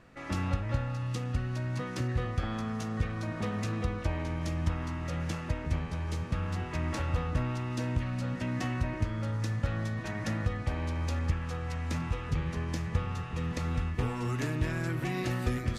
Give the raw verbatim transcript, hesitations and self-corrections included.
Ordinary things